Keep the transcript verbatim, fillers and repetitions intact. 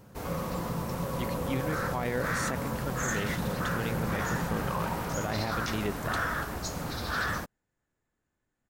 You can even require a second confirmation of turning the microphone on, but I haven't needed that.